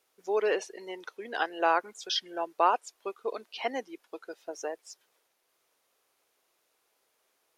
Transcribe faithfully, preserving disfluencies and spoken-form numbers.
wurde es in den Grünanlagen zwischen Lombardsbrücke und Kennedy-Brücke versetzt.